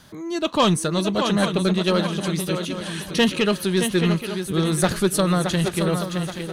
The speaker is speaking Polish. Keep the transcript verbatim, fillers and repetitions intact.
Nie do końca, no zobaczymy jak to będzie działać w rzeczywistości. Część kierowców jest tym zachwycona, część kierowców